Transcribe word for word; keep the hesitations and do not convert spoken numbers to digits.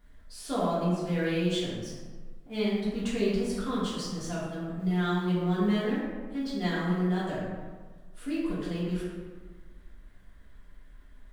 saw these variations, and we trained his consciousness of them, now in one manner and now in another, frequently before